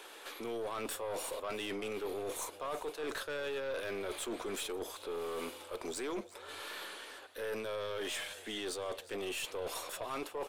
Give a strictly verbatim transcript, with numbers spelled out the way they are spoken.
Nu einfach wann die Minde auch Parkhotel kräie en zukünftig auch das Museum. Und äh, ich, wie gesagt, bin ich doch verantwortlich